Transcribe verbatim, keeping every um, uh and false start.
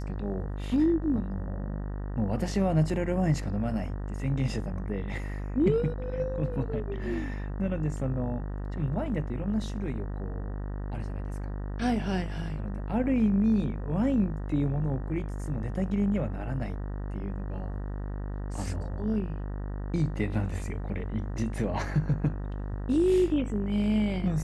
ですけど、うん、あのもう私はナチュラルワインしか飲まないって宣言してたのでこの前なのでそのしかもワインだといろんな種類をこうあるじゃないですか。はいはいはい。なのである意味ワインっていうものを送りつつもネタ切れにはならないっていうのがあのすごいいい点なんですよこれ実はいいですね。